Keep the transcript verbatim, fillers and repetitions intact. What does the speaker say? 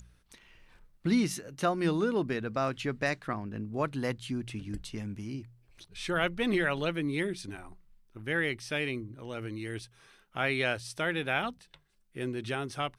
Please tell me a little bit about your background and what led you to U T M B. Sure. I've been here eleven years now. A very exciting eleven years. I uh, started out in the Johns Hopkins